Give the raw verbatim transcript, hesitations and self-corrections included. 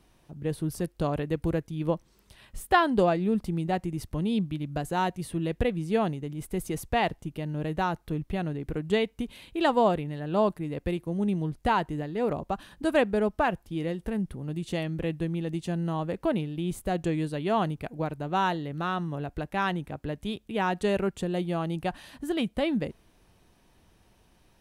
sul settore depurativo. Stando agli ultimi dati disponibili, basati sulle previsioni degli stessi esperti che hanno redatto il piano dei progetti, i lavori nella Locride per i comuni multati dall'Europa dovrebbero partire il trentuno dicembre duemiladiciannove, con in lista Gioiosa Ionica, Guardavalle, Mammola, Placanica, Platì, Riagia e Roccella Ionica. Slitta invece